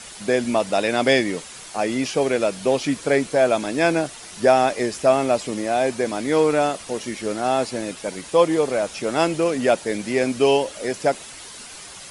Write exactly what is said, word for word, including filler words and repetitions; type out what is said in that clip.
del Magdalena Medio. Ahí sobre las dos y treinta de la mañana ya estaban las unidades de maniobra posicionadas en el territorio, reaccionando y atendiendo este